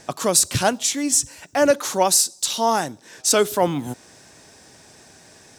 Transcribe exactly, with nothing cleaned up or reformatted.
across countries and across time. So from